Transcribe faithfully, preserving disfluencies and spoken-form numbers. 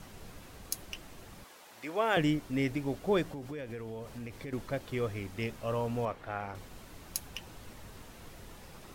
Diwali nĩ thigũkũ ĩkũngũyagĩrwo nĩ kĩruka kĩa ũhĩndĩ oro mwaka.